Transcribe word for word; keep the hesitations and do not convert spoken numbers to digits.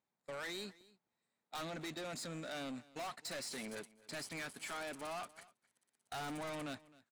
Three, I'm going to be doing some um, block testing, the testing out the triad block. Um, we're on a